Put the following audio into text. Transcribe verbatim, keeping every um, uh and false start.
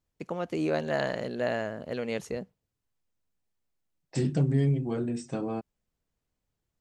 ¿Y cómo te iba en la, en la, en la universidad? Sí, también igual estaba